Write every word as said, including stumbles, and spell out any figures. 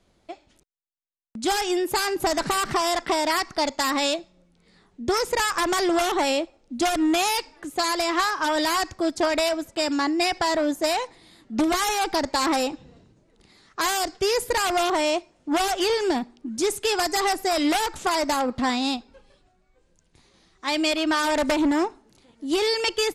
जो इंसान सदका खैर खैरात करता है। दूसरा अमल वो है जो नेक सालेहा औलाद को छोड़े उसके मरने पर उसे दुआएं करता है। और तीसरा वो है वो इल्म जिसकी वजह से लोग फायदा उठाएं। ऐ मेरी माँ और बहनों, इल्म की